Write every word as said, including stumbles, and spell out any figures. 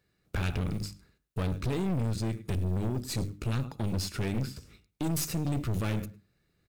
patterns. While playing music, the notes you pluck on the strings instantly provide